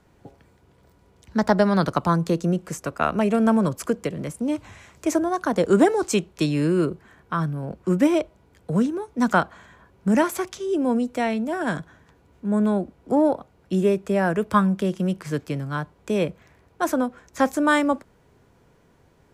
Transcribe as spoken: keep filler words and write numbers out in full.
まあ、食べ物とかパンケーキミックスとか、まあ、いろんなものを作ってるんですね。でその中でうべ餅っていうあのうべお芋なんか紫芋みたいなものを入れてあるパンケーキミックスっていうのがあって、まあ、そのさつまいも